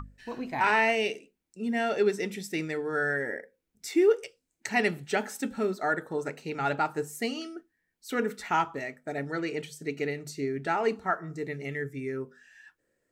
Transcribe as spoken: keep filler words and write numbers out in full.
What we got? I, you know, it was interesting. There were two kind of juxtaposed articles that came out about the same sort of topic that I'm really interested to get into. Dolly Parton did an interview